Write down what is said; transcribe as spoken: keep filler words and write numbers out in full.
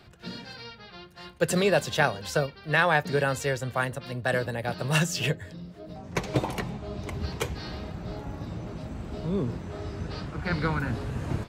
But to me, that's a challenge. So now I have to go downstairs and find something better than I got them last year. Ooh. Okay, I'm going in.